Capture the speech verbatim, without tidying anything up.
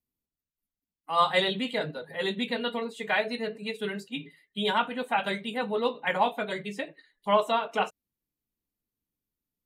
LLB के अंदर LLB के अंदर थोड़ा सा शिकायत ही रहती है स्टूडेंट्स की कि यहाँ पे जो फैकल्टी है वो लोग एडहॉक फैकल्टी से थोड़ा सा क्लास